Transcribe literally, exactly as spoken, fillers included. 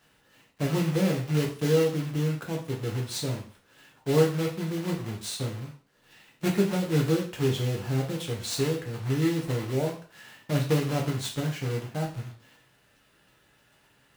And when then he had failed in being comfortable himself, or in making the woodward so, he could not revert to his old habits, or sit, or move, or walk, as though nothing special had happened.